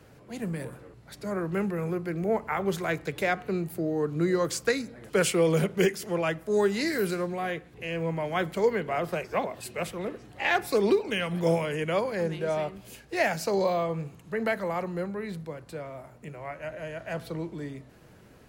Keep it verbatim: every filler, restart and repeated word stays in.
wait a minute. I started remembering a little bit more. I was like the captain for New York State Special Olympics for like four years. And I'm like, and when my wife told me about it, I was like, oh, Special Olympics? Absolutely, I'm going, you know. And uh, yeah, so um, bring back a lot of memories. But, uh, you know, I, I, I absolutely